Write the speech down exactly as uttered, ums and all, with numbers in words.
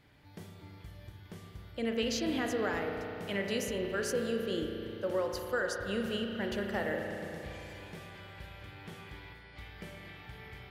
Innovation has arrived. Introducing Versa U V, the world's first U V printer cutter.